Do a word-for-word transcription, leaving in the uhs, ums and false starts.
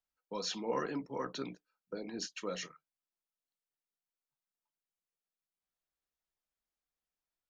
was more important than his treasure.